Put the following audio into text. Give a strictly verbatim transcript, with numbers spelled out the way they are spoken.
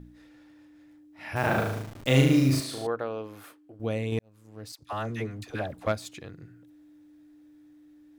have any sort of way of responding to that question.